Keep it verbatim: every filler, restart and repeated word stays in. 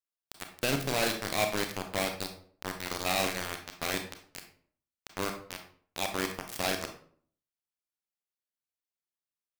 Then providing for operational process for the allow your site or operational sites.